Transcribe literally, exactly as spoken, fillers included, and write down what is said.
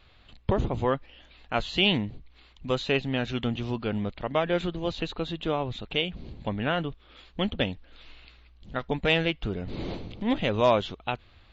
Por favor, assim vocês me ajudam divulgando meu trabalho e eu ajudo vocês com os idiomas, ok? Combinado? Muito bem. Acompanhe a leitura. Um relógio